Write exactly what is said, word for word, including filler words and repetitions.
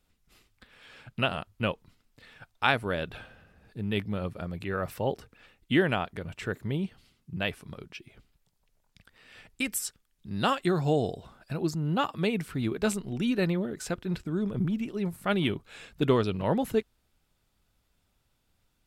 Nuh-uh, no. I've read Enigma of Amagira Fault. You're not gonna trick me. Knife emoji. It's not your hole, and it was not made for you. It doesn't lead anywhere except into the room immediately in front of you. The door is a normal thick